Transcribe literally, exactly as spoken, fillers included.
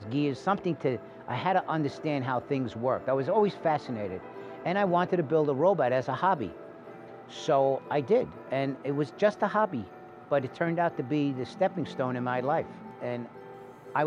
gears, something to, I had to understand how things worked. I was always fascinated. And I wanted to build a robot as a hobby. So I did. And it was just a hobby, but it turned out to be the stepping stone in my life. And